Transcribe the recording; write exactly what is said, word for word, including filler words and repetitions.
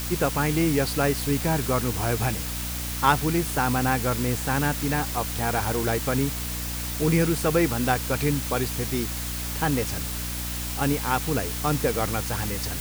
कि तपाईँले यसलाई स्वीकार गर्नुभयो भने आफूले सामना गर्ने सानातिना अप्ठ्याराहरूलाई पनि उनीहरू सबैभन्दा कठिन परिस्थिति ठान्नेछन् अनि आफूलाई अन्त्य गर्न चाहनेछन्।